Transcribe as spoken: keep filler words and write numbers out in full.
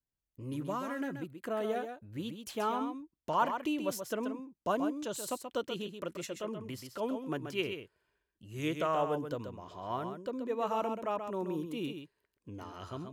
निवारणविक्रयवीथ्यां पार्टीवस्त्रं पञ्चसप्ततिः प्रतिशतं डिस्कौण्ट् मध्ये एतावन्तं महान्तं व्यवहारं प्राप्नोमि इति नाहम्